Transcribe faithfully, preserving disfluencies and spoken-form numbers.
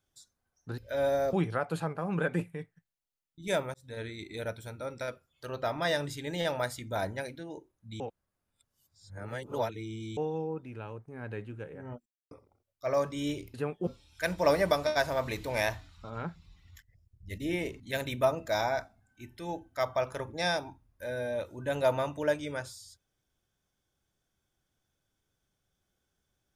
Uh, Wih, ratusan tahun berarti. Iya mas, dari ya, ratusan tahun. Terutama yang di sini nih yang masih banyak itu di Oh, nama itu Wali. oh di lautnya ada juga ya. Hmm. Kalau di Jam, uh, kan pulaunya Bangka sama Belitung ya. ah, Jadi yang di Bangka itu kapal keruknya eh, udah nggak mampu lagi mas.